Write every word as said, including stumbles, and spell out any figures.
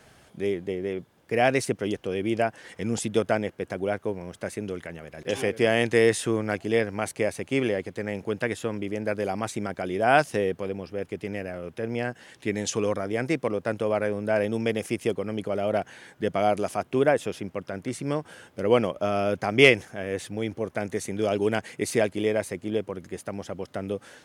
de, de, de crear ese proyecto de vida en un sitio tan espectacular como está siendo el Cañaveral. Efectivamente es un alquiler más que asequible, hay que tener en cuenta que son viviendas de la máxima calidad, eh, podemos ver que tienen aerotermia, tienen suelo radiante y por lo tanto va a redundar en un beneficio económico a la hora de pagar la factura, eso es importantísimo, pero bueno, eh, también es muy importante sin duda alguna ese alquiler asequible por el que estamos apostando